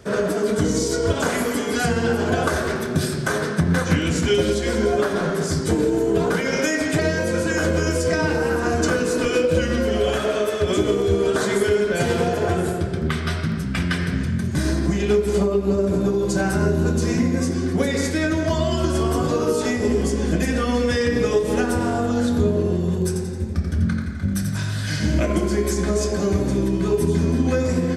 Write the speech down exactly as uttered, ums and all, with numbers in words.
I don't think it's possible to lose the way.